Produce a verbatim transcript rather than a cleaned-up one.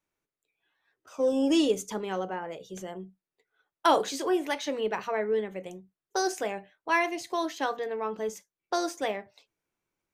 Please tell me all about it, he said. Oh, she's always lecturing me about how I ruin everything. Bowslayer, why are there scrolls shelved in the wrong place? Bowslayer,